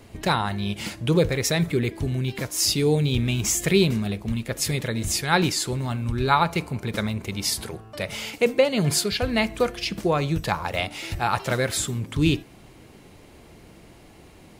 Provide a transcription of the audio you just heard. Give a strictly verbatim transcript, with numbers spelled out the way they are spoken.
dove per esempio le comunicazioni mainstream, le comunicazioni tradizionali sono annullate e completamente distrutte. Ebbene, un social network ci può aiutare eh, attraverso un tweet,